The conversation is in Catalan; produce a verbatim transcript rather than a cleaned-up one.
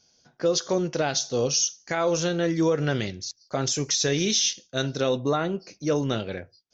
que els contrastos causen enlluernaments, com succeïx entre el blanc i el negre.